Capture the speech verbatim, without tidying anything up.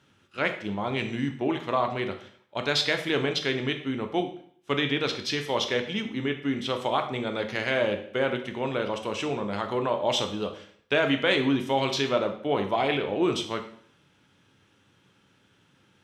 rigtig mange nye boligkvadratmeter, og der skal flere mennesker ind i midtbyen og bo, for det er det, der skal til for at skabe liv i midtbyen, så forretningerne kan have et bæredygtigt grundlag, restaurationerne har kunder osv. Der er vi bagud i forhold til, hvad der bor i Vejle og Odense.